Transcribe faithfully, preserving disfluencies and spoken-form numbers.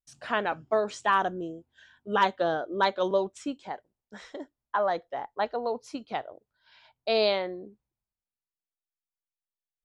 kind of burst out of me like a like a low tea kettle. I like that, like a low tea kettle. And